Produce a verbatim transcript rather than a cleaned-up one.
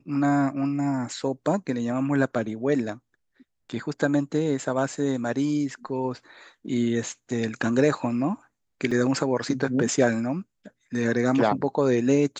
una, una sopa que le llamamos la parihuela, que justamente es a base de mariscos y este, el cangrejo, ¿no? Que le da un saborcito Ujú. especial, ¿no? Le agregamos un Claro. poco de leche